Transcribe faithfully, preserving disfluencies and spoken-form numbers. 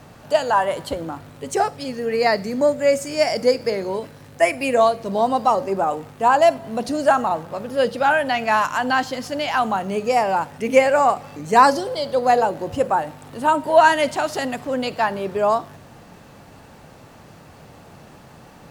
တက်လာတဲ့အချိန်မှာတချို့ပြည်သူတွေကဒီမိုကရေစီရဲ့အဓိပ္ပာယ်ကိုသိပြီးတော့သဘောမပေါက်သေးပါဘူးဒါလည်းမထူးဆန်းပါဘူးဘာဖြစ်လို့ကျမတို့နိုင်ငံအာဏာရှင်စနစ်အောက်မှာနေခဲ့ရတာတကယ်တော့ရာစုနှစ်တစ်ဝက်လောက်ကိုဖြစ်ပါတယ်၁၉၆၂ခုနှစ်ကနေပြီးတော့